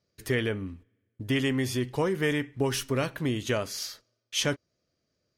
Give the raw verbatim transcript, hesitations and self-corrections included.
Dilimizi koy verip boş bırakmayacağız. Şak